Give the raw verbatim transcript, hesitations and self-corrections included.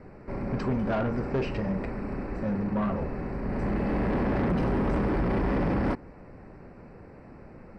between that of the fish tank and the model.